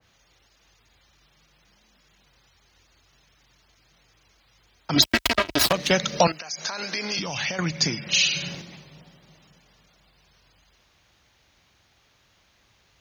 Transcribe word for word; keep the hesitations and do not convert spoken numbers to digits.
I'm speaking of the subject, understanding your heritage.